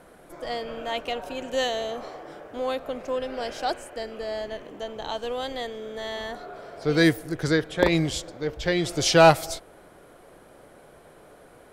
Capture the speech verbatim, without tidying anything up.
And I can feel the more control in my shots than the than the other one. And uh, so they've because they've changed they've changed the shaft.